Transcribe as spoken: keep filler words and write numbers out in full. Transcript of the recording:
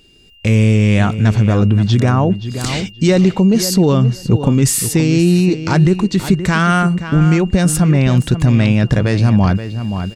É, na favela do Vidigal, e ali começou, eu comecei a decodificar o meu pensamento também através da moda.